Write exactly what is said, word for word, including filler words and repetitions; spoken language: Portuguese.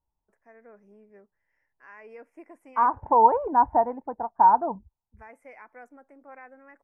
O cara era horrível. Aí eu fico assim, Ah, foi? Na série ele foi trocado? vai ser, a próxima temporada não é